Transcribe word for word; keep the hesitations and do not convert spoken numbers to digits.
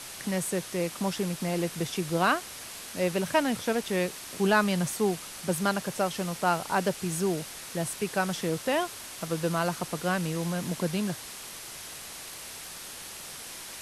כנסת כמו שהיא מתנהלת בשגרה, ולכן אני חושבת שכולם ינסו בזמן הקצר שנותר עד הפיזור להספיק כמה שיותר, אבל במהלך הפגרה הם יהיו מוקדים לכך.